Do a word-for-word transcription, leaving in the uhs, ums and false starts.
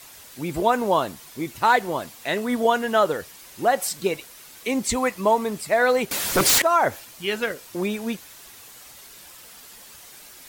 We've won one, we've tied one, and we won another. Let's get into it momentarily. Let's scarf. Yes, sir. We we.